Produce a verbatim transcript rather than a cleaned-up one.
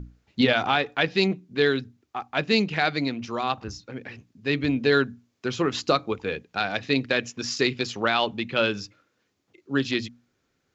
Yeah, I, I think they're I think having him drop is I mean they've been they're they're sort of stuck with it. I, I think that's the safest route because Richie, as you